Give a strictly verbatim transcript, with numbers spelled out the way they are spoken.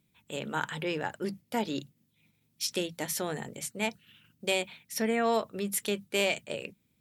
えーまあ、あるいは売ったりしていたそうなんですね。でそれを見つけて、えー